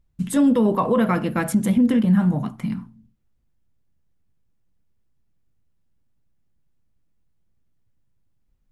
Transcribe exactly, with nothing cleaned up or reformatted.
집중도가 오래 가기가 진짜 힘들긴 한 것 같아요.